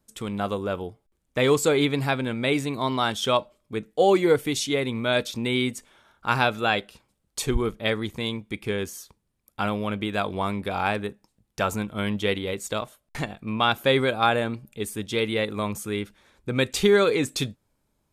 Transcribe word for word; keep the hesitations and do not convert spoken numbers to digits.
to another level. They also even have an amazing online shop with all your officiating merch needs. I have like two of everything because I don't want to be that one guy that doesn't own J D eight stuff. My favorite item is the J D eight long sleeve. The material is to